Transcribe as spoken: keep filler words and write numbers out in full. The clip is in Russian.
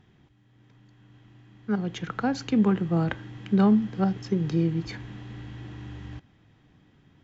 новочеркасский бульвар дом двадцать девять